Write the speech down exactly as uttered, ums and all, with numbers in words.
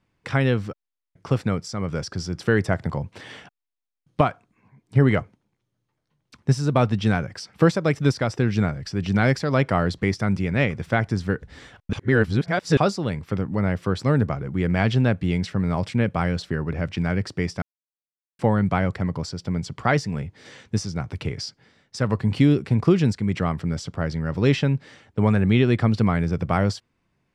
kind of cliff notes some of this because it's very technical. But here we go. This is about the genetics. First, I'd like to discuss their genetics. The genetics are like ours based on D N A. The fact is very puzzling for the, when I first learned about it. We imagined that beings from an alternate biosphere would have genetics based on a foreign biochemical system, and surprisingly, this is not the case. Several concu- conclusions can be drawn from this surprising revelation. The one that immediately comes to mind is that the biosphere